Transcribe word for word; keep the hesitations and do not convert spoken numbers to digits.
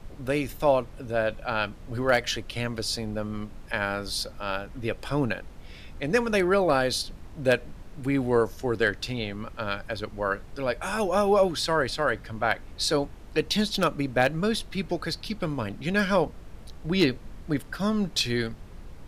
they thought that um, we were actually canvassing them as uh, the opponent. And then when they realized that we were for their team, uh, as it were, they're like, oh, oh, oh, sorry, sorry, come back. So it tends to not be bad. Most people, because keep in mind, you know how we, we've come to